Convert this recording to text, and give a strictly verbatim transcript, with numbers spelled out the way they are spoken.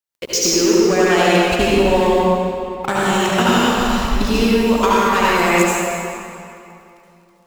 too, where like people are like, oh, you are my guys.